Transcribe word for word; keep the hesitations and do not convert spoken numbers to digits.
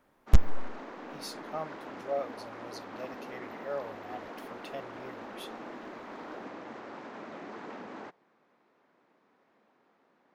He succumbed to drugs and was a dedicated heroin addict for ten years.